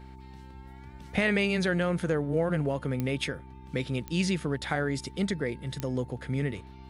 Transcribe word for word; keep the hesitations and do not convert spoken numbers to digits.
Panamanians are known for their warm and welcoming nature, making it easy for retirees to integrate into the local community.